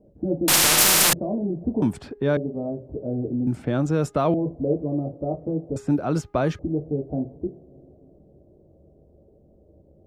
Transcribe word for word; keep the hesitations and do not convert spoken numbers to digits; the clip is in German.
Wir schauen in die Zukunft, eher gesagt, äh, in den Fernseher. Star Wars, Blade Runner, Star Trek, das sind alles Beispiele für Science Fiction.